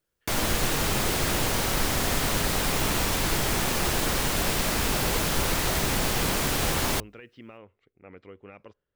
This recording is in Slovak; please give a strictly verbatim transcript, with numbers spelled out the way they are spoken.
Tretí mal, máme trojku na prst.